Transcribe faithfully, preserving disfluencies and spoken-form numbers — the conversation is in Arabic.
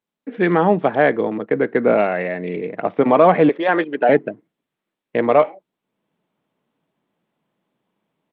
يفرق معاهم في حاجة، هم كده كده يعني أصل المراوح اللي فيها مش بتاعتها. هي مراوح.